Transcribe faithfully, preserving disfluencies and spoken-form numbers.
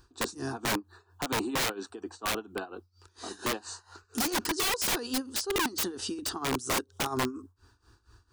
just yeah. having having heroes get excited about it, I guess. Yeah, because also you've sort of mentioned a few times that um,